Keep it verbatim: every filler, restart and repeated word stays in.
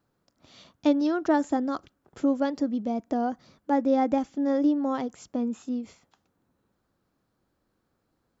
And new drugs are not proven to be better, but they are definitely more expensive.